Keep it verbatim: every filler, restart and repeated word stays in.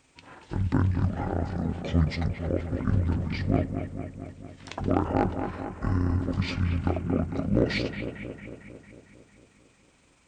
And then you have your constant partner in there as well. What I had, uh, obviously that one got lost.